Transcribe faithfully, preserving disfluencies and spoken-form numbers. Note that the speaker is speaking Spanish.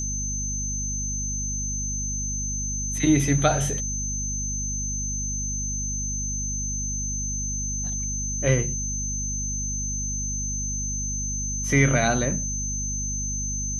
Sí, sí, pasa. Ey, sí, real, ¿eh?